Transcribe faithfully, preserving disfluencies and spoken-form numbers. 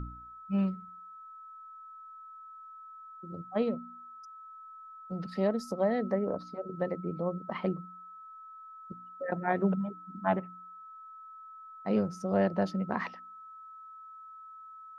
مم. ايوه، الخيار الصغير ده يبقى الخيار البلدي اللي هو بيبقى حلو. معلومة، عارف. ايوه الصغير ده عشان يبقى احلى.